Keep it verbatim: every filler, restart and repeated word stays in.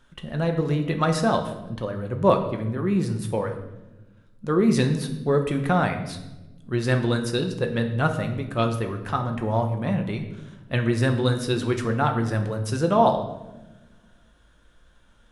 And I believed it myself until I read a book giving the reasons for it. The reasons were of two kinds: resemblances that meant nothing because they were common to all humanity, and resemblances which were not resemblances at all.